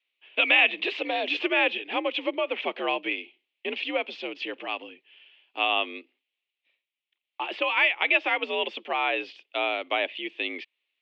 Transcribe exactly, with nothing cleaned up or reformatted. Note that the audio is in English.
Imagine, just imagine, just imagine how much of a motherfucker I'll be in a few episodes here, probably. Um, so I, I guess I was a little surprised uh, by a few things.